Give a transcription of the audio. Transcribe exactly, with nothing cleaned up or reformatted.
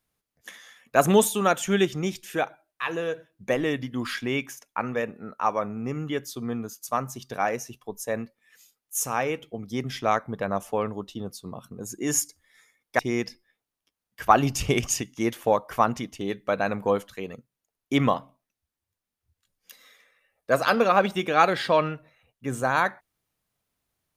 Das musst du natürlich nicht für alle Bälle, die du schlägst, anwenden, aber nimm dir zumindest zwanzig, dreißig Prozent Zeit, um jeden Schlag mit deiner vollen Routine zu machen. Es ist Qualität, Qualität geht vor Quantität bei deinem Golftraining. Immer. Das andere habe ich dir gerade schon gesagt.